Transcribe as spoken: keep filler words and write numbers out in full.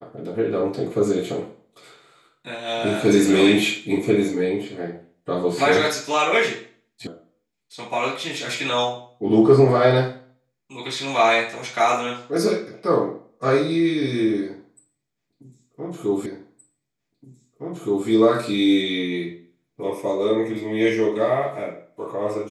Na verdade, não tem o que fazer, Tião. Ah, vocês viram aí? Infelizmente, infelizmente, velho, pra Vai jogar você. titular hoje? São Paulo, que gente, acho que não. O Lucas não vai, né? O Lucas que não vai, tá machucado, né? Mas é, então, aí. Onde que eu vi? Onde que eu vi lá que tava falando que eles não iam jogar é, por causa